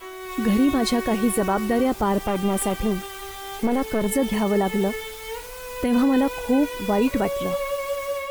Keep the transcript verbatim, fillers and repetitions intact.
घरी माझ्या काही जबाबदाऱ्या पार पाडण्यासाठी मला कर्ज घ्यावं लागलं तेव्हा मला खूप वाईट वाटलं.